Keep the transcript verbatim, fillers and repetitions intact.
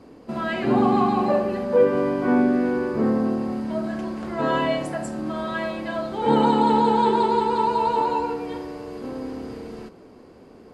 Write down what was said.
My own, a little prize that's mine alone.